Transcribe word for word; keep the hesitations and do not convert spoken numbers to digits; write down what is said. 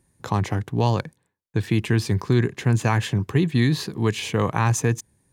Contract Wallet. The features include transaction previews, which show assets